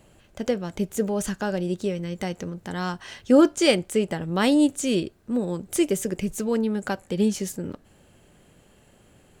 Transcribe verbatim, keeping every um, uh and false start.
例えば鉄棒逆上がりできるようになりたいと思ったら、幼稚園着いたら毎日もう着いてすぐ鉄棒に向かって練習するの。